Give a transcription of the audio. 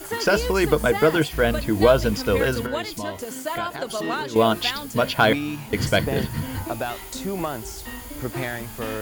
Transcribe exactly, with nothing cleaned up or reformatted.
successfully, but my brother's friend, who was and still is very small, got absolutely launched much higher than expected. About two months preparing for